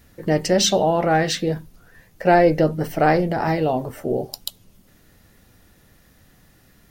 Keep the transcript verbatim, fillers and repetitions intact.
As ik nei Texel ôfreizgje, krij ik dat befrijende eilângefoel.